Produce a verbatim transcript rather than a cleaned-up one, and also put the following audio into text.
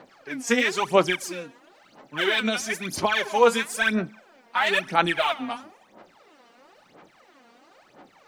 den C S U-Vorsitzenden. Und wir werden aus diesen zwei Vorsitzenden einen Kandidaten machen.